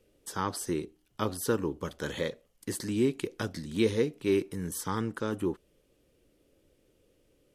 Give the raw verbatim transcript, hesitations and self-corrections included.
انصاف سے افضل و برتر ہے، اس لیے کہ عدل یہ ہے کہ انسان کا جو